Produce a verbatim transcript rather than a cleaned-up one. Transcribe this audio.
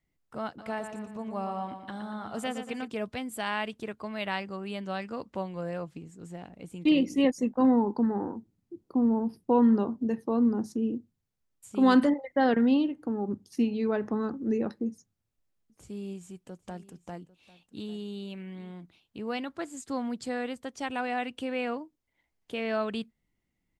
Co- Cada vez que me pongo a... ah, o sea, eso que no quiero pensar y quiero comer algo, viendo algo, pongo The Office. O sea, es Sí, sí, increíble. así como, como, como fondo, de fondo, así. Como Sí, antes de irte a dormir, como sí, yo igual pongo The Office. sí, sí, total, total. Y, mm, y bueno, pues estuvo muy chévere esta charla. Voy a ver qué veo, qué veo ahorita.